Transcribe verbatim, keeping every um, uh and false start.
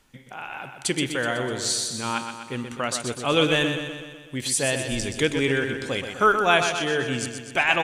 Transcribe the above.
Uh, to be fair, I was not impressed with, other than we've said he's a good leader. He played hurt last year. He's battled